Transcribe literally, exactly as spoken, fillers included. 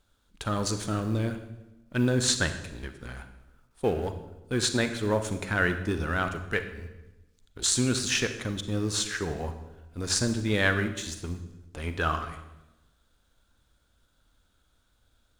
Tiles are found there, and no snake can live there, for, though snakes are often carried thither out of Britain, as soon as the ship comes near the shore and the scent of the air reaches them, they die.